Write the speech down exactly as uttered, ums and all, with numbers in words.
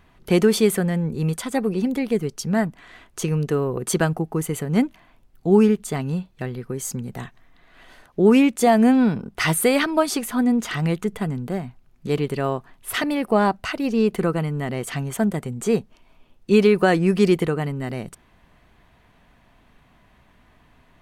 대도시에서는 이미 찾아보기 힘들게 됐지만 지금도 지방 곳곳에서는 오일장이 열리고 있습니다. 오일장은 닷새에 한 번씩 서는 장을 뜻하는데 예를 들어 삼 일과 팔 일이 들어가는 날에 장이 선다든지 일 일과 육 일이 들어가는 날에